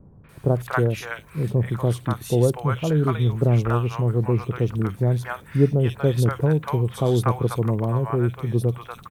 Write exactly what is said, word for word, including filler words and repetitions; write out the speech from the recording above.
W trakcie konsultacji społecznych, ale i również branżowych może dojść do pewnych zmian. Jedno jest pewne, to, co zostało zaproponowane, to jest dodatkowe